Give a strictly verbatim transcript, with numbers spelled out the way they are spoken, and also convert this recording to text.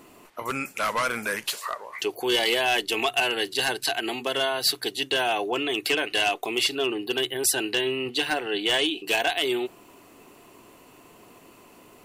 abin labarin da yake faruwa. To ko yaya jama'ar jihar ta Anambra suka ji da wannan kiran da kwamishinan rundunar 'yan sandan jihar yayi? Ga ra'ayin